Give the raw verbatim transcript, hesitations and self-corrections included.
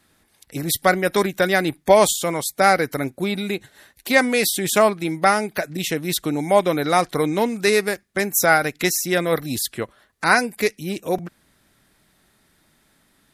I risparmiatori italiani possono stare tranquilli. Chi ha messo i soldi in banca, dice Visco in un modo o nell'altro, non deve pensare che siano a rischio. Anche gli obbligati